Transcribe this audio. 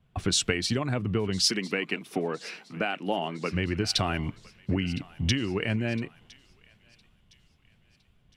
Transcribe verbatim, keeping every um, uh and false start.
office space. You don't have the building sitting vacant for that long, but maybe this time we do. And then